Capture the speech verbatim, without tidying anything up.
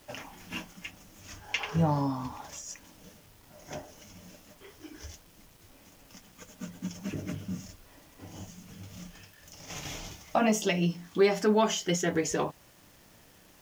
Yes. Honestly, we have to wash this every so often.